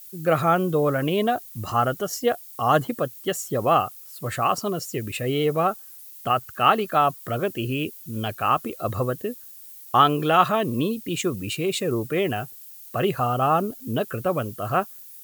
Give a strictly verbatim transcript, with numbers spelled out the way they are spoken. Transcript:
सत्याग्रहान्दोलनेन भारतस्य आधिपत्यस्य वा स्वशासनस्य विषये वा तात्कालिका प्रगतिः न कापि अभवत्, आङ्ग्लाः नीतिषु विशेषरूपेण परिहारान् न कृतवन्तः,